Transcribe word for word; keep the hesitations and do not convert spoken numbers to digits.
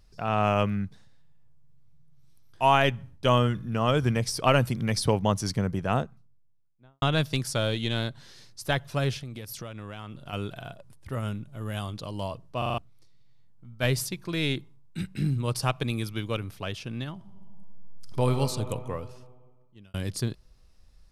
Um, I don't know the next. I don't think the next twelve months is going to be that. No, I don't think so. You know, stagflation gets thrown around, uh, thrown around a lot, but basically, what's happening is we've got inflation now, but we've also got growth. You know, it's a